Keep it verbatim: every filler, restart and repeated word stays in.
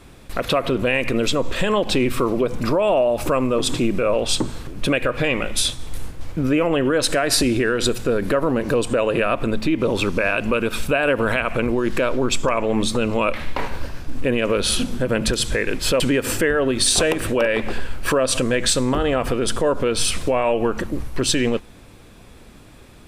I've talked to the bank, and there's no penalty for withdrawal from those T-bills to make our payments. The only risk I see here is if the government goes belly up and the T-bills are bad, but if that ever happened, we've got worse problems than what any of us have anticipated. So to be a fairly safe way for us to make some money off of this corpus while we're proceeding with